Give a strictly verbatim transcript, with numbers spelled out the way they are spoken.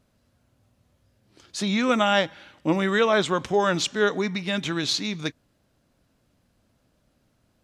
See, you and I, when we realize we're poor in spirit, we begin to receive the